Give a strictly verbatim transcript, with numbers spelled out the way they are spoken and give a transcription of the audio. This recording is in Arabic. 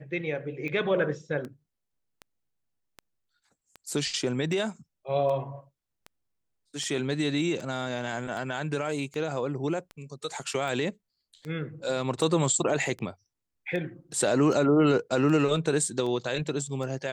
الدنيا بالايجاب ولا بالسلب؟ السوشيال ميديا اه السوشيال ميديا دي انا يعني انا أنا عندي راي كده هقوله لك، ممكن تضحك شويه عليه. امم آه، مرتضى منصور قال حكمه. حلو. سالوه قالوا له قالوا له لو انت رئيس، لو تعينت رئيس جمهوريه هتعمل